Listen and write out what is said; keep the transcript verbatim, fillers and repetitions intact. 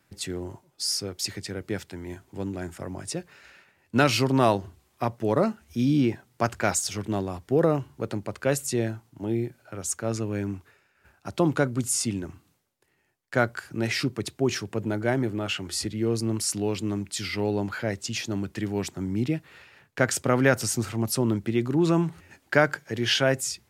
с психотерапевтами в онлайн-формате. Наш журнал «Опора» и подкаст журнала «Опора». В этом подкасте мы рассказываем о том, как быть сильным, как нащупать почву под ногами в нашем серьезном, сложном, тяжелом, хаотичном и тревожном мире, как справляться с информационным перегрузом, как решать